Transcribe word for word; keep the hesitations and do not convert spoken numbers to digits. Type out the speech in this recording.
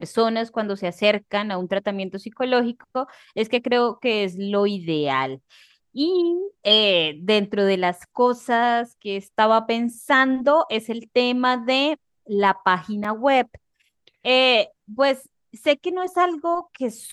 personas cuando se acercan a un tratamiento psicológico, es que creo que es lo ideal. Y eh, dentro de las cosas que estaba pensando es el tema de la página web. Eh, pues sé que no es algo que